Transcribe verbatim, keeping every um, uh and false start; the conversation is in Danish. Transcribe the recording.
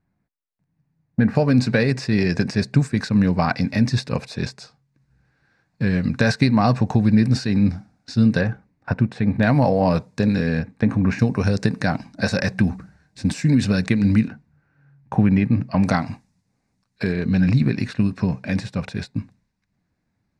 Men for at vende tilbage til den test, du fik, som jo var en antistoftest. Øh, der er sket meget på covid nitten-scenen siden da. Har du tænkt nærmere over den, øh, den konklusion, du havde dengang? Altså, at du sandsynligvis har været igennem en mild covid nitten-omgang, øh, men alligevel ikke slået ud på antistoftesten?